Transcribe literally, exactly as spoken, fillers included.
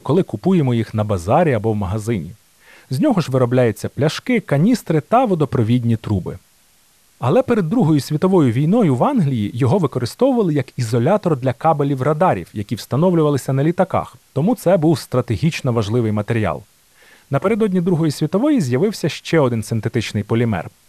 коли купуємо їх на базарі або в магазині. З нього ж виробляються пляшки, каністри та водопровідні труби. Але перед Другою світовою війною в Англії його використовували як ізолятор для кабелів радарів, які встановлювалися на літаках, тому це був стратегічно важливий матеріал. Напередодні Другої світової з'явився ще один синтетичний полімер